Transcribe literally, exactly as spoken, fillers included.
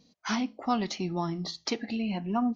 High quality wines typically have long